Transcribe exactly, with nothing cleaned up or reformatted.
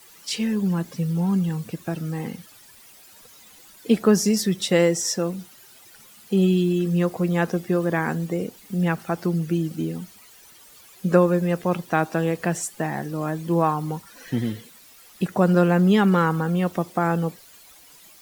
c'è un matrimonio anche per me. E così è successo. E mio cognato più grande mi ha fatto un video dove mi ha portato al castello, al Duomo. Mm-hmm. E quando la mia mamma e mio papà hanno